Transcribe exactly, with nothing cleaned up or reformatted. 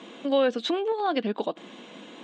거에서 충분하게 될 것 같아요.